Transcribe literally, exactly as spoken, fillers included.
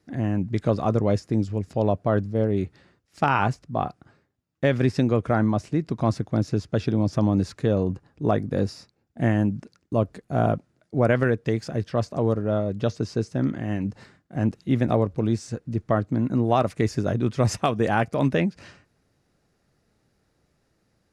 and because otherwise things will fall apart very fast. But every single crime must lead to consequences, especially when someone is killed like this. And look, uh, whatever it takes, I trust our uh, justice system and and even our police department. In a lot of cases, I do trust how they act on things.